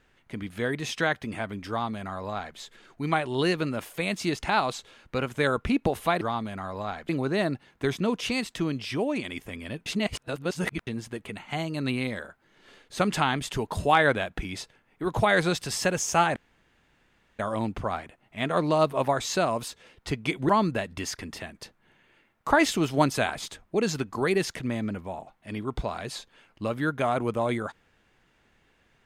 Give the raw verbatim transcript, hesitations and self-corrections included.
It can be very distracting having drama in our lives. We might live in the fanciest house, but if there are people fighting drama in our lives within, there's no chance to enjoy anything in it. That can hang in the air. Sometimes, to acquire that peace, it requires us to set aside our own pride and our love of ourselves to get from that discontent. Christ was once asked, "What is the greatest commandment of all?" And he replies, "Love your God with all your